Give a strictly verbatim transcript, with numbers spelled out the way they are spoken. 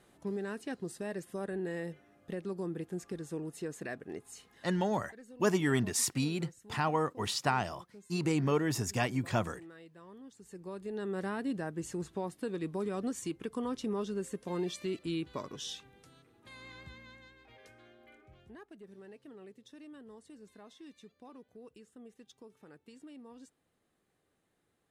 Kulminacija atmosfere stvorene predlogom britanske rezolucije o Srebrenici. And more. Whether you're into speed, power, or style, eBay Motors has got you covered. Ono što se godinama radi da bi se uspostavili bolji odnosi, preko noći može da se poništi i poruši. Napad je prema nekim analitičarima nosio zastrašujuću poruku islamističkog fanatizma i možda